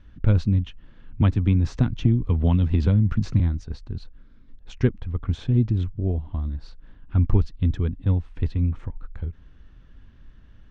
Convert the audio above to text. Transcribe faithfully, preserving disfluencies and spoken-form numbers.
personage might have been the statue of one of his own princely ancestors, stripped of a crusader's war harness and put into an ill-fitting frock coat.